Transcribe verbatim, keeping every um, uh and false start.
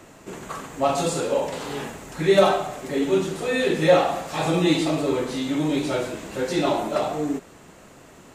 맞췄어요. 그래야, 그러니까 이번 주 토요일 돼야 다섯 명이 참석할지 일곱 명이 잘, 결정이 나옵니다.